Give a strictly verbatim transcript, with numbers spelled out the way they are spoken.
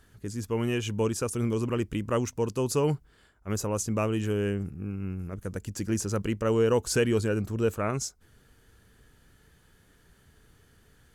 Keď si spomenieš Borisa, s ktorým sme rozobrali prípravu športovcov, a my sa vlastne bavili, že mm, napríklad taký cyklista sa pripravuje rok seriózne na ten Tour de France.